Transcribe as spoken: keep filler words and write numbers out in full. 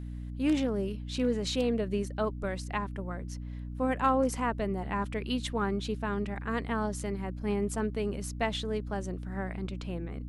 Usually, she was ashamed of these outbursts afterwards, for it always happened that after each one she found her Aunt Allison had planned something especially pleasant for her entertainment.